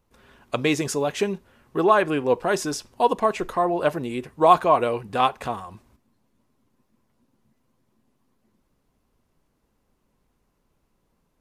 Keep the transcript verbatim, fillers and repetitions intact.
Amazing selection, reliably low prices, all the parts your car will ever need. rock auto dot com.